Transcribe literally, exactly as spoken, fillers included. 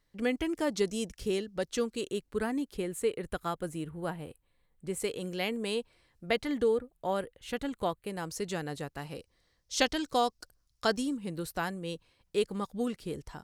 Badminton کا جدید کھیل بچوں کے ایک پرانے کھیل سے ارتقاء پذیر ہوا ہے جسے انگلینڈ میں بیٹل ڈور اور شٹل کاک کے نام سے جانا جاتا ہے شٹل کاک قدیم ہندوستان میں ایک مقبول کھیل تھا۔